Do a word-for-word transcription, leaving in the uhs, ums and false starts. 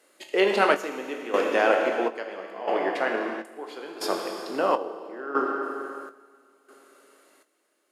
Anytime I say manipulate data, people look at me like, oh, you're trying to force it into something. No, you're